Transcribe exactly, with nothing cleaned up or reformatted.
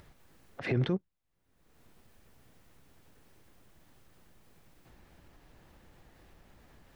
فهمتوا؟